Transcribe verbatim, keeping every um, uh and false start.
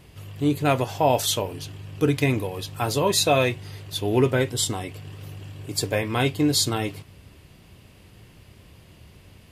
and you can have a half size. But again guys, as I say, it's all about the snake. It's about making the snake